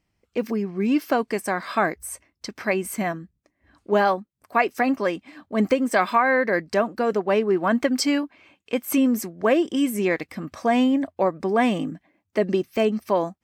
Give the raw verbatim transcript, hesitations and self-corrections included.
if we refocus our hearts to praise Him. Well, quite frankly, when things are hard or don't go the way we want them to, it seems way easier to complain or blame than be thankful